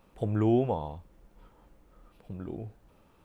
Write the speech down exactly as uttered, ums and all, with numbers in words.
ผมรู้หมอผมรู้